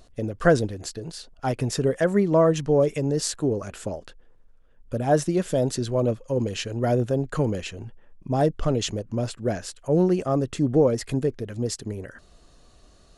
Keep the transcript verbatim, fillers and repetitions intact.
In the present instance, I consider every large boy in this school at fault. But as the offense is one of omission rather than commission, my punishment must rest only on the two boys convicted of misdemeanor.